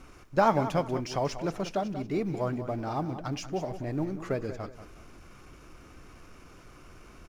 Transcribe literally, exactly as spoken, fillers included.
Darunter wurden Schauspieler verstanden, die Nebenrollen übernahmen und Anspruch auf Nennung im Credit hatten.